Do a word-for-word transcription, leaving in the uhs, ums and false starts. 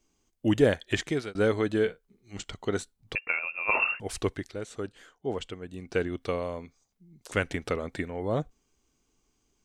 Ugye? És képzeld el, hogy most akkor ez off-topic lesz, hogy olvastam egy interjút a Quentin Tarantinoval,